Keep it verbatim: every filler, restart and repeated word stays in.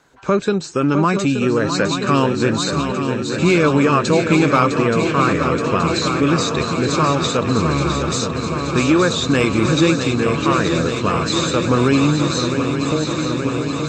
Potent than the mighty U S S Carl Vinson. Here we are talking about the Ohio-class ballistic missile submarines. The U S Navy has eighteen Ohio-class submarines.